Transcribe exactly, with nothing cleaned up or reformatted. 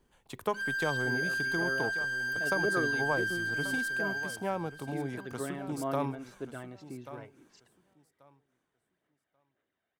TikTok підтягує нові хіти у топи. Так само це відбувається і з російськими піснями, тому їх присутність там